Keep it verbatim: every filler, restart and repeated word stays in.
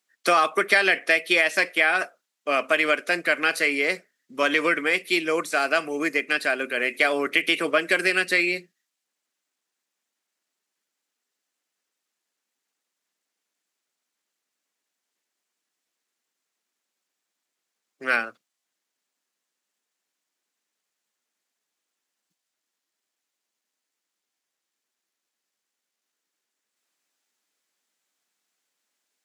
तो आपको क्या लगता है कि ऐसा क्या परिवर्तन करना चाहिए बॉलीवुड में कि लोग ज्यादा मूवी देखना चालू करें? क्या ओटीटी को बंद कर देना चाहिए? हाँ।